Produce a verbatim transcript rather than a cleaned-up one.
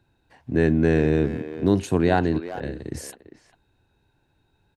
ن- ن- ننشر يعني ال-